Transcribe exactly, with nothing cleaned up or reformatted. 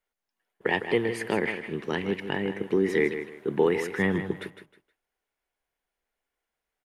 Wrapped in a scarf and blinded by the blizzard, the boy scrambled.